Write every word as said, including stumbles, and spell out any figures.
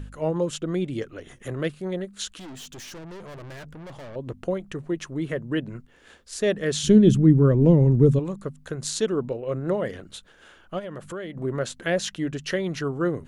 almost immediately, and making an excuse to show me on a map in the hall the point to which we had ridden, said as soon as we were alone, with a look of considerable annoyance, "I am afraid we must ask you to change your room."